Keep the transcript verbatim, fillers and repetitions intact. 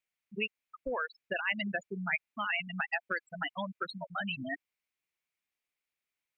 week course that I'm investing my time and my efforts and my own personal money in,